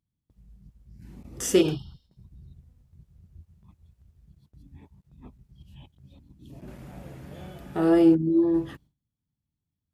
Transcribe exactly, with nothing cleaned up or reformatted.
Sí, ay, no.